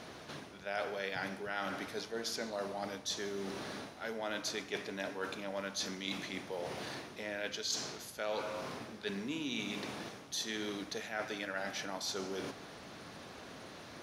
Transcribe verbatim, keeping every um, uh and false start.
that way on ground, because very similar, I wanted to, I wanted to get the networking, I wanted to meet people, and I just felt the need to, to have the interaction also with